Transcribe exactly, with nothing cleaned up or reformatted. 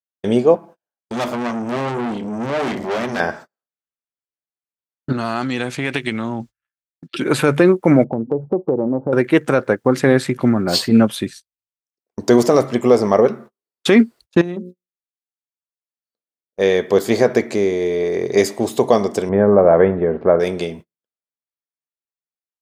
enemigo de una forma muy, muy buena. No, mira, fíjate que no. O sea, tengo como contexto, pero no sé de qué trata. ¿Cuál sería así como la sinopsis? ¿Te gustan las películas de Marvel? Sí, sí. Eh, pues fíjate que es justo cuando termina la de Avengers, la de Endgame.